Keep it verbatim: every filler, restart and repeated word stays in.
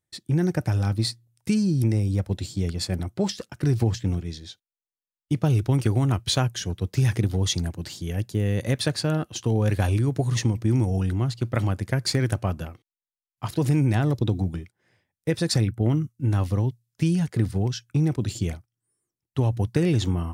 είναι να καταλάβεις τι είναι η αποτυχία για σένα, πώς ακριβώς την ορίζεις. Είπα λοιπόν και εγώ να ψάξω το τι ακριβώς είναι αποτυχία και έψαξα στο εργαλείο που χρησιμοποιούμε όλοι μας και πραγματικά ξέρει τα πάντα. Αυτό δεν είναι άλλο από το Google. Έψαξα λοιπόν να βρω τι ακριβώς είναι αποτυχία. Το αποτέλεσμα